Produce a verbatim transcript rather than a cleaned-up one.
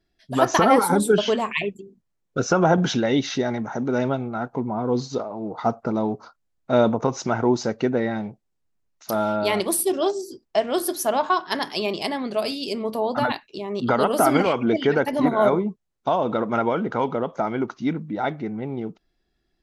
بحط بس انا عليها ما صوص بحبش وباكلها عادي. بس انا ما بحبش العيش، يعني بحب دايما اكل معاه رز، او حتى لو آه، بطاطس مهروسه كده يعني. يعني فانا بص، الرز الرز بصراحة أنا يعني أنا من رأيي المتواضع يعني إن جربت الرز من اعمله الحاجات قبل اللي كده محتاجة كتير مهارة. قوي. اه جرب، ما انا بقول لك اهو، جربت اعمله كتير بيعجن مني.